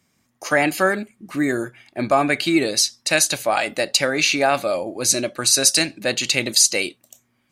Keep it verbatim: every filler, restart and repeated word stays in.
Cranford, Greer, and Bambakides testified that Terri Schiavo was in a persistent vegetative state.